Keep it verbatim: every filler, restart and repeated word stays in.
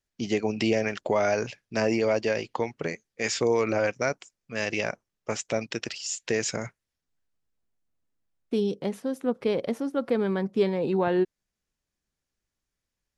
y llega un día en el cual nadie vaya y compre, eso la verdad me daría bastante tristeza. Sí, eso es lo que, eso es lo que me mantiene igual